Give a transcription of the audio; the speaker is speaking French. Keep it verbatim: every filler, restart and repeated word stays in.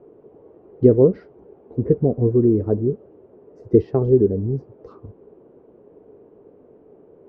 Gavroche, complètement envolé et radieux, s'était chargé de la mise en train.